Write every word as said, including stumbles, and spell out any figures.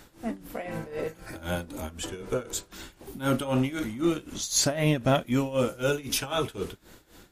And Fran Bird. And I'm Stuart Burks. Now, Don, you, you were saying about your early childhood.